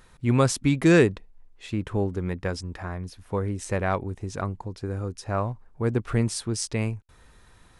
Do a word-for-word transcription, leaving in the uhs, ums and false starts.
You must be good, she told him a dozen times before he set out with his uncle to the hotel where the prince was staying.